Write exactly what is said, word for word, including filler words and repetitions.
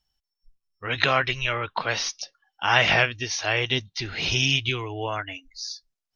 Regarding your request, I have decided to heed your warnings.